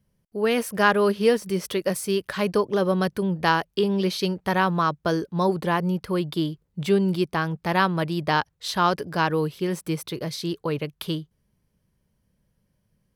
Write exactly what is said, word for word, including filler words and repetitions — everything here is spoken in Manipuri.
ꯋꯦꯁꯠ ꯒꯥꯔꯣ ꯍꯤꯜꯁ ꯗꯤꯁꯇ꯭ꯔꯤꯛꯠ ꯑꯁꯤ ꯈꯥꯏꯗꯣꯛꯂꯕ ꯃꯇꯨꯡꯗ ꯏꯪ ꯂꯤꯁꯤꯡ ꯇꯔꯥꯃꯥꯄꯜ ꯃꯧꯗ꯭ꯔꯥꯅꯤꯊꯣꯢꯒꯤ ꯖꯨꯟꯒꯤ ꯇꯥꯡ ꯇꯔꯥꯃꯔꯤꯗ ꯁꯥꯎꯊ ꯒꯥꯔꯣ ꯍꯤꯜꯁ ꯗꯤꯁꯇ꯭ꯔꯤꯛꯠ ꯑꯁꯤ ꯑꯣꯏꯔꯛꯈꯤ꯫